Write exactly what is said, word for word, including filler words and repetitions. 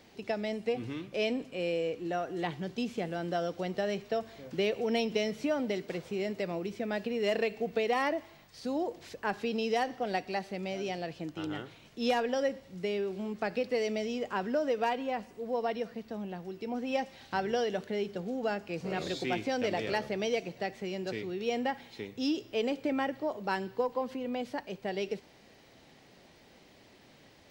Prácticamente uh-huh. en eh, lo, las noticias lo han dado cuenta de esto, de una intención del presidente Mauricio Macri de recuperar su afinidad con la clase media en la Argentina. Uh-huh. Y habló de, de un paquete de medidas, habló de varias, hubo varios gestos en los últimos días, habló de los créditos U B A, que es una preocupación sí, de la clase media que está accediendo sí. a su vivienda, sí. y en este marco bancó con firmeza esta ley que